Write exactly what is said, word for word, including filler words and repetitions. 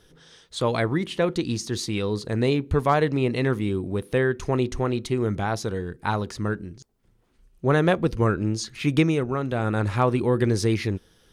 So I reached out to Easter Seals, and they provided me an interview with their twenty twenty-two ambassador, Alex Mertens. When I met with Mertens, she gave me a rundown on how the organization